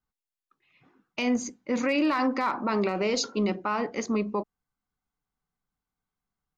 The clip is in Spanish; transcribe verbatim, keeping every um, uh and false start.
En Sri Lanka, Bangladesh y Nepal es muy poco común.